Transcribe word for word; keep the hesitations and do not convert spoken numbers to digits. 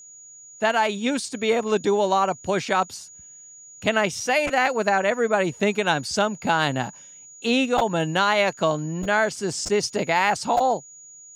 that I used to be able to do a lot of push-ups? Can I say that without everybody thinking I'm some kind of egomaniacal, narcissistic asshole?